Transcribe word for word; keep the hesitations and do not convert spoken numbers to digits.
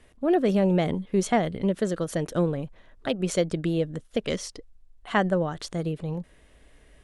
One of the young men, whose head, in a physical sense only, might be said to be of the thickest, had the watch that evening.